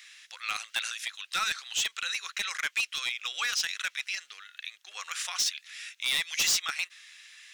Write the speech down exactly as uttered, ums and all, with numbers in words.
por las, ante las dificultades, como siempre digo, es que lo repito y lo voy a seguir repitiendo, en Cuba no es fácil y hay muchísima gente